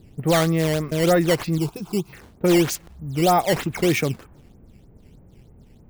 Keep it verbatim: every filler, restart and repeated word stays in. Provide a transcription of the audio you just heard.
ewentualnie realizacji inwestycji. To jest dla osób sześćdziesiąt